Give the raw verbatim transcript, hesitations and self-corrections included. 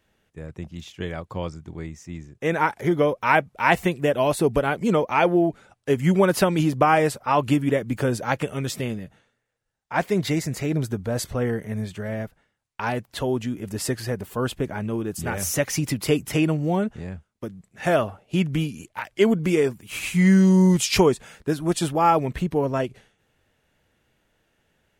Yeah, I think he straight out calls it the way he sees it. And I, here you go. I, I think that also, but I, you know, I will, if you want to tell me he's biased, I'll give you that because I can understand it. I think Jason Tatum's the best player in his draft. I told you if the Sixers had the first pick, I know that it's yeah. not sexy to take Tatum one. Yeah. But hell, he'd be. It would be a huge choice. This, which is why when people are like,